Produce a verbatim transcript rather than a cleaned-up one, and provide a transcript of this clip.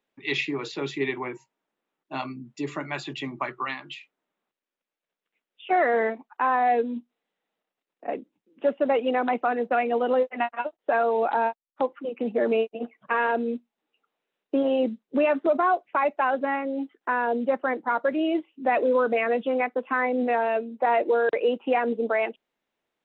issue associated with um, different messaging by branch? Sure. Um, uh, just so that you know, my phone is going a little in and out, so uh, hopefully you can hear me. Um, the, we have about five thousand um, different properties that we were managing at the time uh, that were A T Ms and branches.